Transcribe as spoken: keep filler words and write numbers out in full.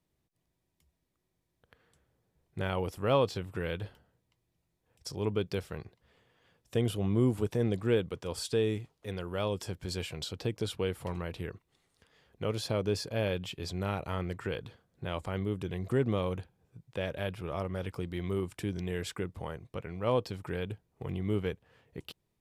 Now with relative grid, it's a little bit different. Things will move within the grid, but they'll stay in their relative position. So take this waveform right here. Notice how this edge is not on the grid. Now if I moved it in grid mode, that edge would automatically be moved to the nearest grid point. But in relative grid, when you move it, it